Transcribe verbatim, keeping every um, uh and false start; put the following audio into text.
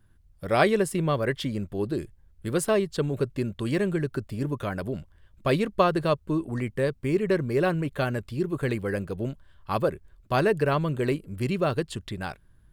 ராயலசீமா வறட்சியின் போது விவசாயச் சமூகத்தின் துயரங்களுக்குத் தீர்வு காணவும், பயிர்ப் பாதுகாப்பு உள்ளிட்ட பேரிடர் மேலாண்மைக்கான தீர்வுகளை வழங்கவும் அவர் பல கிராமங்களை விரிவாகச் சுற்றினார்.